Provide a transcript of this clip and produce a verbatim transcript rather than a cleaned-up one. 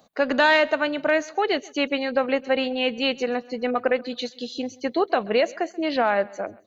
Когда этого не происходит, степень удовлетворения деятельностью демократических институтов резко снижается.